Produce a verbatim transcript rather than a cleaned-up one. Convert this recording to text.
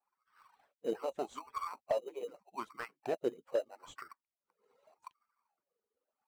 and Hufflezuna was made Deputy Prime Minister.